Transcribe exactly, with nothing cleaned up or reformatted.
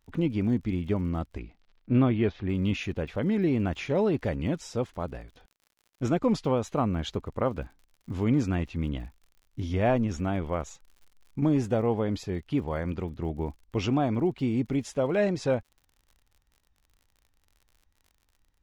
В книге мы перейдем на «ты». Но если не считать фамилии, начало и конец совпадают. Знакомство — странная штука, правда? Вы не знаете меня. Я не знаю вас. Мы здороваемся, киваем друг другу, пожимаем руки и представляемся...